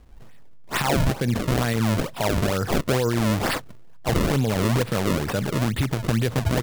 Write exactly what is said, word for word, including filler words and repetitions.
how often time are there stories of similar in different ways? I mean, people from different